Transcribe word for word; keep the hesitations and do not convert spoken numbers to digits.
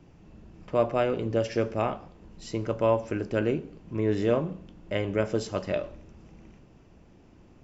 Toa Payoh Industrial Park, Singapore Philatelic Museum and Raffles Hotel